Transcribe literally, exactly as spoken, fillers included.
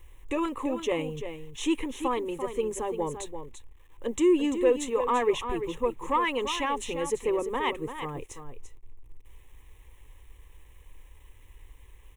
Go and call Jane. She can find me the things I want. And do you go to your Irish people who are crying and shouting as if they were mad with fright.